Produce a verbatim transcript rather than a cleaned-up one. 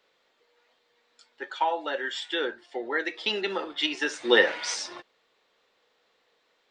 The call letters stood for where the kingdom of Jesus lives.